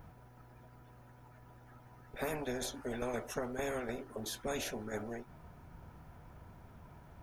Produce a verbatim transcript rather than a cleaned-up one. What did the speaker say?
Pandas rely primarily on spatial memory.